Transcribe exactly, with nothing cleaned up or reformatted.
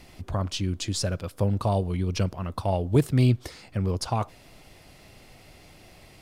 prompt you to set up a phone call where you will jump on a call with me and we'll talk